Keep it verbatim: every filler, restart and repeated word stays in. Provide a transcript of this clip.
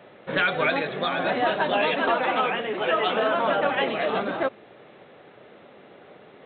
تعبوا علي يا جماعه.